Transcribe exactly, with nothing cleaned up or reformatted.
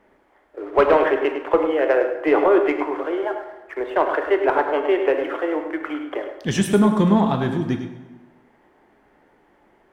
Voyant que j'étais le premier à la redécouvrir, je me suis empressé de la raconter et de la livrer au public. Et justement, comment avez-vous découvert